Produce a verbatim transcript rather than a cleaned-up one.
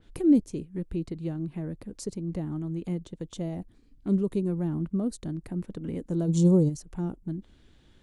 "Committee," repeated young Herricote, sitting down on the edge of a chair and looking around most uncomfortably at the luxurious apartment.